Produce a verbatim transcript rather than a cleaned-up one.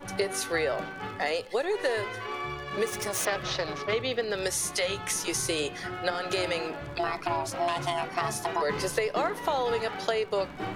It's real, right? What are the misconceptions, maybe even the mistakes you see non-gaming marketers making across the board? Because they are following a playbook